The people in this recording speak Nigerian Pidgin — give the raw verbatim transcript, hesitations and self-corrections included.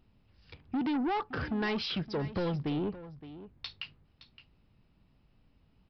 You dey work night shift on Thursday?